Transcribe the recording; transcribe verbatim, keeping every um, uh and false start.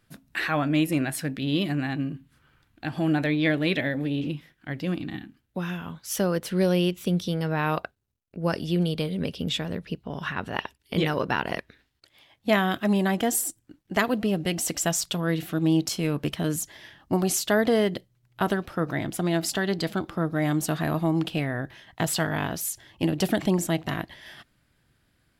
how amazing this would be. And then a whole nother year later, we are doing it. Wow. So it's really thinking about what you needed and making sure other people have that and yeah. know about it. Yeah. I mean, I guess that would be a big success story for me too, because when we started other programs, I mean, I've started different programs, Ohio Home Care, S R S, you know, different things like that.